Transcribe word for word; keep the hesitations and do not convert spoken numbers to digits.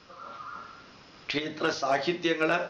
ക്ഷേത്ര സാഹിത്യങ്ങള്